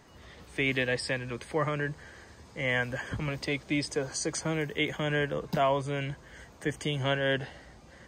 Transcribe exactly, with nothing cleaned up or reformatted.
faded, I sanded with four hundred. And I'm going to take these to six hundred, eight hundred, one thousand, fifteen hundred,